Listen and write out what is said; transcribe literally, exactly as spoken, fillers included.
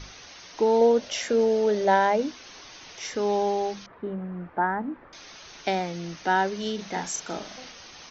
Go through life, Cho Kim Ban and Barry Desker.